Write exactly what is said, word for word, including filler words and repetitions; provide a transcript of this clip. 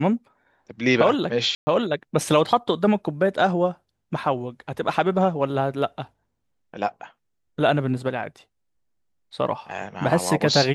تمام. طب ليه بقى؟ هقول لك ماشي. هقول لك بس لو اتحط قدامك كوبايه قهوه محوج، هتبقى حاببها ولا لا؟ لا. لا، انا بالنسبه لي عادي صراحه. آه ما بحس ما بص. كتغيير